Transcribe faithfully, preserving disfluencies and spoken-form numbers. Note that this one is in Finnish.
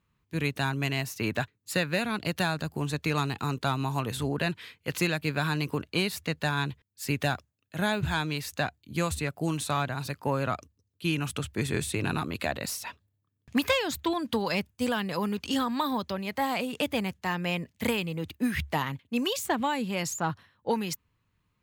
pyritään menemään siitä sen verran etäältä, kun se tilanne antaa mahdollisuuden. Että silläkin vähän niin kuin estetään sitä räyhäämistä, jos ja kun saadaan se koira kiinnostus pysyä siinä namikädessä. Mitä jos tuntuu, että tilanne on nyt ihan mahdoton ja tämä ei etene tämä meidän treeni nyt yhtään, niin missä vaiheessa omistaja